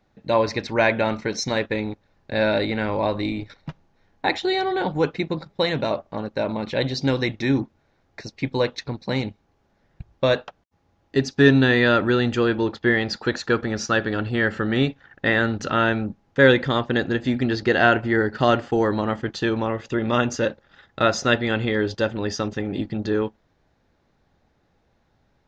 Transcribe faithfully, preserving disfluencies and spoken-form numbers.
It always gets ragged on for its sniping. Uh, you know, all the... Actually, I don't know what people complain about on it that much. I just know they do, because people like to complain. But it's been a uh, really enjoyable experience quickscoping and sniping on here for me, and I'm fairly confident that if you can just get out of your C O D four, Modern Warfare two, Modern Warfare three mindset, uh, sniping on here is definitely something that you can do.